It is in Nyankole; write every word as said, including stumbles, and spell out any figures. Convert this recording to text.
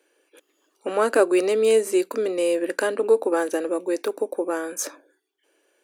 Omwaka gwine emyezi ikumi n'ebiri kandi ogw'okubanza nibagweta ogw'okubanza.